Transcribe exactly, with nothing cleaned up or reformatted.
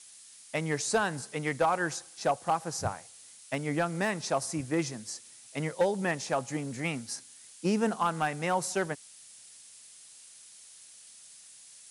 And your sons and your daughters shall prophesy, and your young men shall see visions, and your old men shall dream dreams, even on my male servant